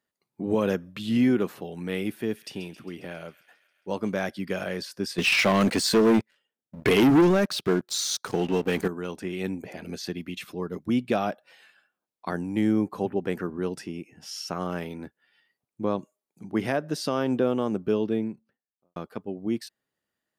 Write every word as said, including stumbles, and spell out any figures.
What a beautiful May fifteenth we have. Welcome back, you guys. This is Sean Casilli, Bay Rule Experts, Coldwell Banker Realty in Panama City Beach, Florida. We got our new Coldwell Banker Realty sign. Well, we had the sign done on the building a couple weeks